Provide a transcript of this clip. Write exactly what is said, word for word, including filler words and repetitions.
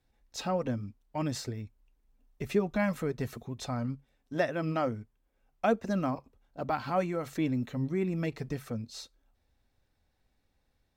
Tell them, honestly. If you're going through a difficult time, let them know. Opening up about how you are feeling can really make a difference.